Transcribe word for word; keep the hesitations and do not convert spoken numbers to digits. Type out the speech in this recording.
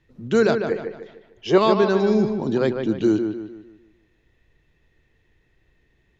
de la paix. Gérard Benamou, en direct de